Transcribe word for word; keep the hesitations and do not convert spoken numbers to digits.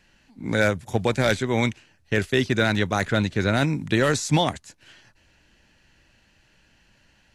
خب با توجه به اون حرفه‌ای که دارن یا بک‌گراندی که دارن they are smart.